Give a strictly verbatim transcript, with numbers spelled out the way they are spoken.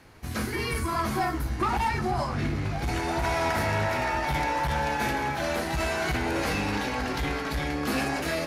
Please welcome Roy Ward.